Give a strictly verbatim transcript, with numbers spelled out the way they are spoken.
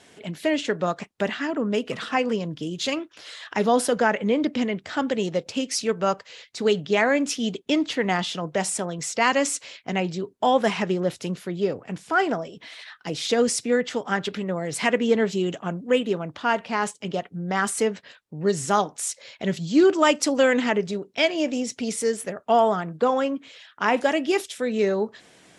and finish your book, but how to make it highly engaging. I've also got an independent company that takes your book to a guaranteed international best-selling status, and I do all the heavy lifting for you. And finally, I show spiritual entrepreneurs how to be interviewed on radio and podcast and get massive results. And if you'd like to learn how to do any of these pieces, they're all ongoing. I've got a gift for you.